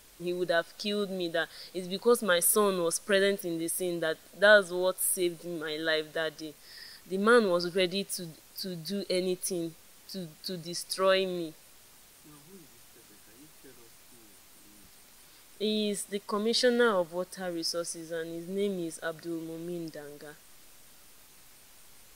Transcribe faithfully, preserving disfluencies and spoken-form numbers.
he would have killed me, that it's because my son was present in the scene that that's what saved my life that day. The man was ready to to do anything to to destroy me. Now, who is this person? Can you tell us who he is? He is the Commissioner of Water Resources, and his name is Abdul Mumin Danga.